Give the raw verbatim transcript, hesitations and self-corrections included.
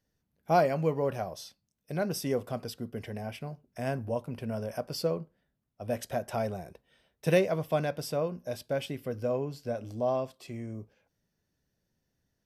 Hi, I'm Will Roadhouse, and I'm the C E O of Compass Group International, and welcome to another episode of Expat Thailand. Today I have a fun episode, especially for those that love to